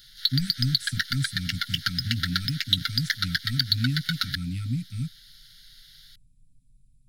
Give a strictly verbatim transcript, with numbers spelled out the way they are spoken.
और आप सबका स्वागत करता हूं हमारे पॉडकास्ट व्यापार दुनिया की कहानियां में। आप